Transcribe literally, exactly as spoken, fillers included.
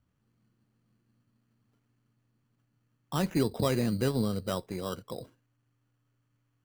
I feel quite ambivalent about the article.